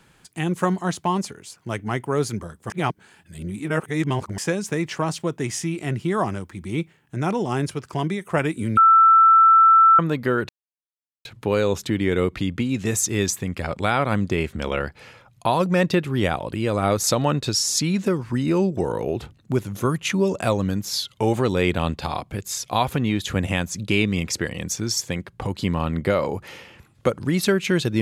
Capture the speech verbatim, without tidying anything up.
and from our sponsors, like Mike Rosenberg. And says they trust what they see and hear on O P B, and that aligns with Columbia Credit Union. From the Gert Boyle studio at O P B, this is Think Out Loud. I'm Dave Miller. Augmented reality allows someone to see the real world with virtual elements overlaid on top. It's often used to enhance gaming experiences, think Pokemon Go. But researchers at the